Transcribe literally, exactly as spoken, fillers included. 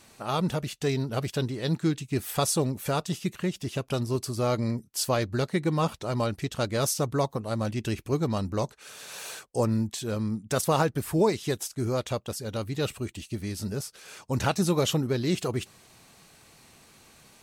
Abend habe ich den, habe ich dann die endgültige Fassung fertig gekriegt. Ich habe dann sozusagen zwei Blöcke gemacht, einmal einen Petra Gerster-Block und einmal einen Dietrich Brüggemann-Block. Und ähm, das war halt, bevor ich jetzt gehört habe, dass er da widersprüchlich gewesen ist und hatte sogar schon überlegt, ob ich